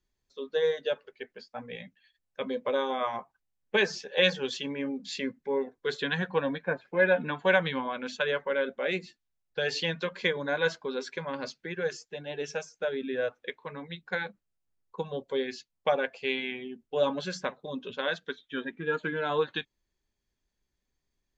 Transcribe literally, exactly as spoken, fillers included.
de ella, porque pues también, también para, pues eso, si, mi, si por cuestiones económicas fuera, no fuera mi mamá, no estaría fuera del país. Entonces siento que una de las cosas que más aspiro es tener esa estabilidad económica como pues para que podamos estar juntos, ¿sabes? Pues yo sé que ya soy un adulto y